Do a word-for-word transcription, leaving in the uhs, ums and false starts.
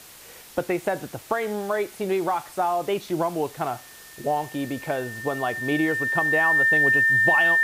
But they said that the frame rate seemed to be rock solid. The H D Rumble was kind of wonky because when like meteors would come down, the thing would just violently